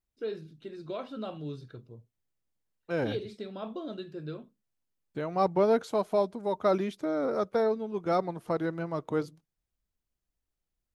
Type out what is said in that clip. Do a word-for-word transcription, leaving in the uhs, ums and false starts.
eles- que eles gostam da música, pô. E É, eles têm uma banda, entendeu? tem uma banda que só falta o vocalista, até eu no lugar, mano, faria a mesma coisa.